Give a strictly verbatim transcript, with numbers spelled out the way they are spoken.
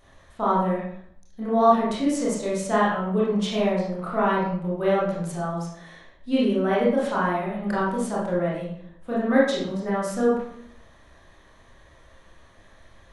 father, and while her two sisters sat on wooden chairs and cried and bewailed themselves, Beauty lighted the fire and got the supper ready, for the merchant was now so